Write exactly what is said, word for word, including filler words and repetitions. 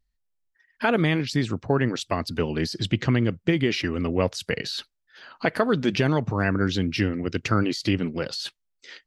How to manage these reporting responsibilities is becoming a big issue in the wealth space. I covered the general parameters in June with attorney Stephen Liss.